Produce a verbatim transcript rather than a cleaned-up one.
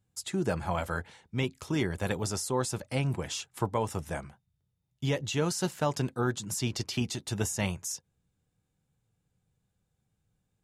to them, however, make clear that it was a source of anguish for both of them. Yet Joseph felt an urgency to teach it to the saints.